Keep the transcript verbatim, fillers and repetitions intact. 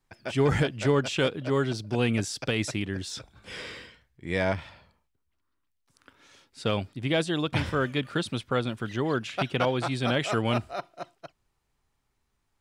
George, George, George's bling is space heaters. Yeah. So if you guys are looking for a good Christmas present for George, he could always use an extra one.